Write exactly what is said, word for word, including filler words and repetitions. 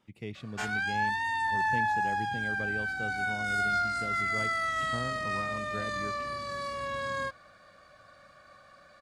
education within the game, or thinks that everything everybody else does is wrong, everything he does is right, turn around, grab your